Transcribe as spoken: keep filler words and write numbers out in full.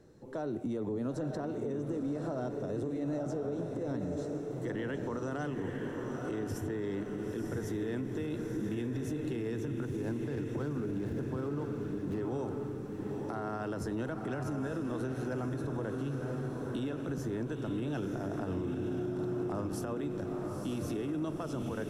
local y el gobierno central es de vieja data, eso viene de hace veinte años. Quería recordar algo, este, el presidente bien dice que es el presidente del pueblo y este pueblo llevó a la señora Pilar Cisneros, no sé si ustedes la han visto por aquí, y al presidente también, al, al, a donde está ahorita. Y si ellos no pasan por aquí,